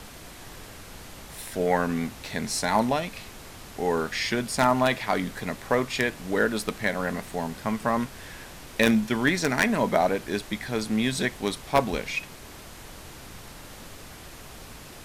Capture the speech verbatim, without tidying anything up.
form can sound like, or should sound like, how you can approach it, where does the panorama form come from. And the reason I know about it is because music was published.